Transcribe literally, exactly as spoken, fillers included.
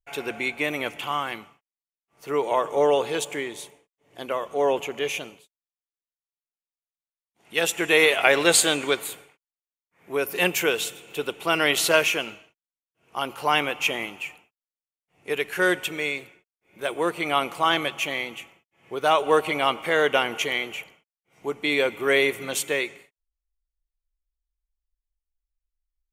to the beginning of time through our oral histories and our oral traditions. Yesterday, I listened with, with interest to the plenary session on climate change. It occurred to me that working on climate change without working on paradigm change would be a grave mistake.